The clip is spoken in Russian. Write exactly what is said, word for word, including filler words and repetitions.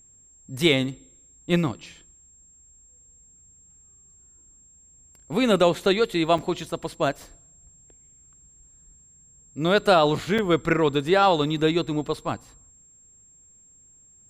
день и ночь. Вы иногда устаете, и вам хочется поспать. Но эта лживая природа дьявола не дает ему поспать.